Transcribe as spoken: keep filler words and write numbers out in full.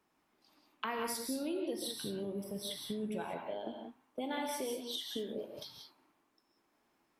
I was screwing the screw with a screwdriver. Then I said, screw it.